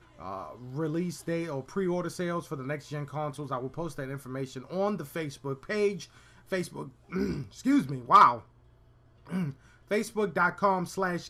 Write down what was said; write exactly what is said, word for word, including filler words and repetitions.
uh, release date or pre-order sales for the next gen consoles. I will post that information on the Facebook page. Facebook, excuse me, wow. Facebook.com slash